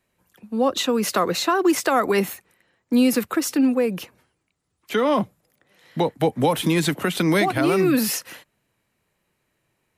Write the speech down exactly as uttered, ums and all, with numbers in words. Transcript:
What shall we start with? Shall we start with news of Kristen Wiig? Sure. What what, what news of Kristen Wiig, what Helen? What news?